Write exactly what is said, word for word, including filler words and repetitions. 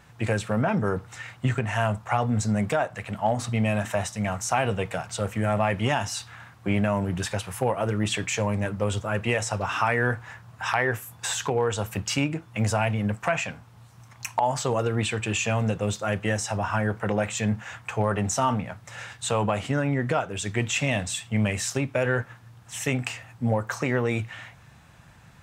Because remember, you can have problems in the gut that can also be manifesting outside of the gut. So if you have I B S, we know, and we've discussed before, other research showing that those with I B S have a higher, higher scores of fatigue, anxiety, and depression. Also, other research has shown that those with I B S have a higher predilection toward insomnia. So by healing your gut, there's a good chance you may sleep better, think more clearly,